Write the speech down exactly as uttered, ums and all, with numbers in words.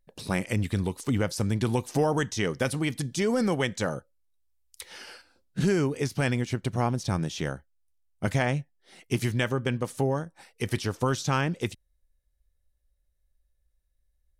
Plan, and you can look for, you have something to look forward to. That's what we have to do in the winter. Who is planning a trip to Provincetown this year? Okay? If you've never been before, if it's your first time, if